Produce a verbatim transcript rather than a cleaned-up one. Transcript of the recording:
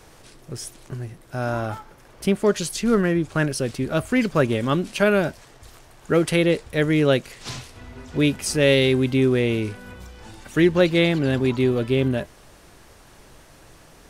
Let's, let me, uh, Team Fortress two or maybe PlanetSide two. A free-to-play game. I'm trying to rotate it every, like, week. Say we do a free-to-play game, and then we do a game that